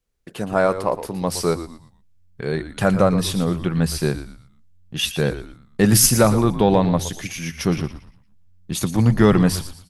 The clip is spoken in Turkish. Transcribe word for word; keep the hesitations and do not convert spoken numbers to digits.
erken hayata atılması, e, kendi annesini öldürmesi, işte eli silahlı dolanması küçücük çocuk. İşte bunu görmesi.